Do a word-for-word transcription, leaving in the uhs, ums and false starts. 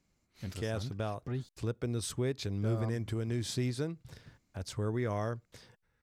Podcast about flipping the switch and moving ja. into a new season. That's where we are.